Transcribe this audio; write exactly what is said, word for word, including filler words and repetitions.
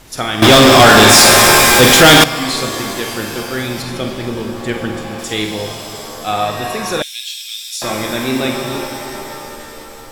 time, young artists, they're trying to do something different. They're bringing something a little different to the table. Uh, the things that I mentioned about the song, and I mean, like,